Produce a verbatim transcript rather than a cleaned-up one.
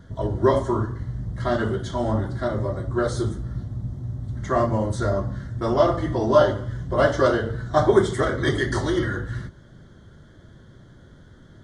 a rougher kind of a tone. It's kind of an aggressive trombone sound that a lot of people like, but I try to, I always try to make it cleaner.